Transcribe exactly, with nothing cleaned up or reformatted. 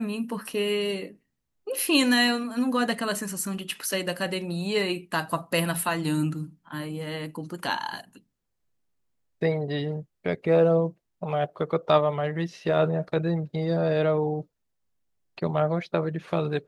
mim, porque, enfim, né? Eu eu não gosto daquela sensação de, tipo, sair da academia e tá com a perna falhando. Aí é complicado. Entendi. Já que era o- uma época que eu tava mais viciado em academia, era o que eu mais gostava de fazer.